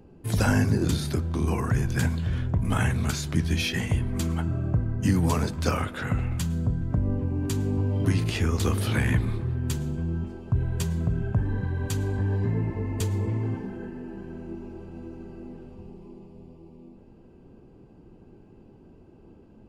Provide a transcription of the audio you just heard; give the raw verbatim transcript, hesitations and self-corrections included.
If thine is the glory, then mine must be the shame. You want it darker. We kill the flame.